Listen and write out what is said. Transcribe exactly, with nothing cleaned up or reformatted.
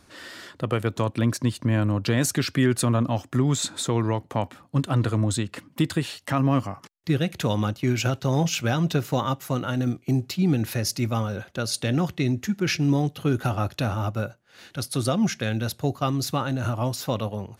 Dabei wird dort längst nicht mehr nur Jazz gespielt, sondern auch Blues, Soul, Rock, Pop und andere Musik. Dietrich Karl-Meurer. Direktor Mathieu Jaton schwärmte vorab von einem intimen Festival, das dennoch den typischen Montreux-Charakter habe. Das Zusammenstellen des Programms war eine Herausforderung.